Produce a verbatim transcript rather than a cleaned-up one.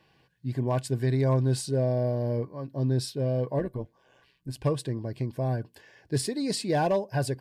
You can watch the video on this uh, on, on this uh, article, this posting by King five. The city of Seattle has a